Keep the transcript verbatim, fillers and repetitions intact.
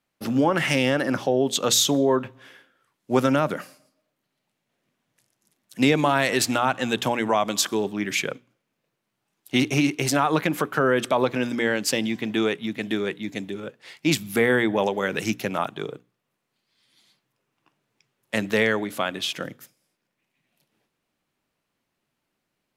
with one hand and holds a sword with another. Nehemiah is not in the Tony Robbins School of Leadership. He, he, he's not looking for courage by looking in the mirror and saying, you can do it, you can do it, you can do it. He's very well aware that he cannot do it. And there we find his strength.